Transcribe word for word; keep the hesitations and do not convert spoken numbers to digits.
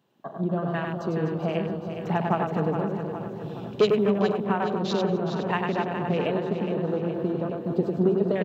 You don't have to pay to have products delivered. If you don't like the product in the show, you don't have to pack it up and pay anything in the delivery fee. You just leave it there.